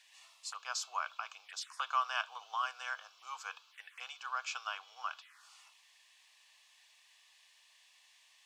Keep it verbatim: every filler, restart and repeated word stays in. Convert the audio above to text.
So guess what? I can just click on that little line there and move it in any direction I want.